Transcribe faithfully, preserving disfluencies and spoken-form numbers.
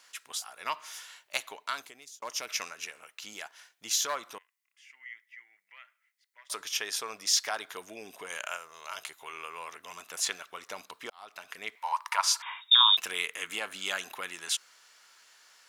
ci può stare, no? Ecco, anche nei social c'è una gerarchia. Di solito su YouTube, posto che ci sono discariche ovunque, eh, anche con la loro regolamentazione a qualità un po' più alta, anche nei podcast, mentre eh, via via in quelli del